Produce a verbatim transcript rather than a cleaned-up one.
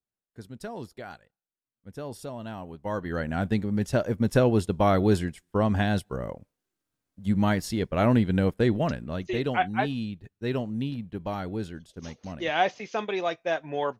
because Mattel's got it. Mattel's selling out with Barbie right now. I think if Mattel, if Mattel was to buy Wizards from Hasbro, you might see it, but I don't even know if they want it. Like see, they don't I, need I, they don't need to buy Wizards to make money. Yeah, I see somebody like that more